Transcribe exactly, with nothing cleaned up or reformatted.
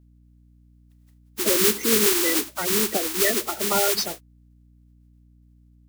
Polizia egin den agintaldian armadan sartu.